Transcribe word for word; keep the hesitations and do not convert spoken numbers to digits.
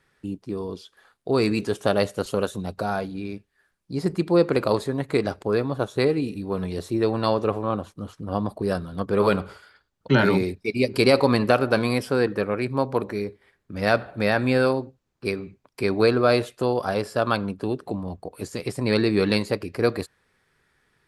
sitios o evito estar a estas horas en la calle. Y ese tipo de precauciones que las podemos hacer y, y bueno, y así de una u otra forma nos, nos, nos vamos cuidando, ¿no? Pero bueno, Claro, eh, quería, quería comentarte también eso del terrorismo porque me da, me da miedo que, que vuelva esto a esa magnitud, como co- ese, ese nivel de violencia que creo que